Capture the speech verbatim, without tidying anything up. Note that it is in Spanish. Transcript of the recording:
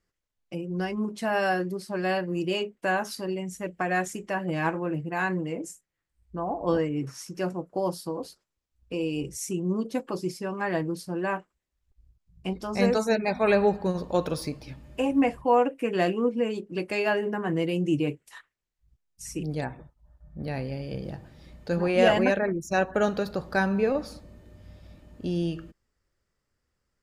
Eh, no hay mucha luz solar directa, suelen ser parásitas de árboles grandes, ¿no? O de sitios rocosos, eh, sin mucha exposición a la luz solar. Entonces, Entonces mejor le busco otro sitio. es mejor que la luz le, le caiga de una manera indirecta, sí, Ya, ya, ya, ya, ya. Entonces ¿no? voy Y a, voy a además, realizar pronto estos cambios y